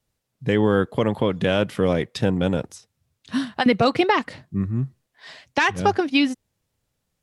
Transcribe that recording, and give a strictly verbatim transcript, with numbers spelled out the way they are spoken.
they were quote unquote dead for like ten minutes. And they both came back. Mm-hmm. That's yeah. what confused